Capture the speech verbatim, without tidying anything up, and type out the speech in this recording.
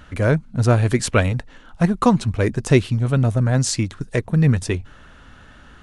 ago, as I have explained, I could contemplate the taking of another man's seat with equanimity.